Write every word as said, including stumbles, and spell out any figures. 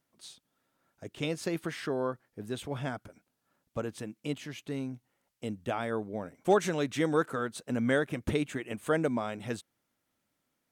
I can't say for sure if this will happen, but it's an interesting and dire warning. Fortunately, Jim Rickards, an American patriot and friend of mine, has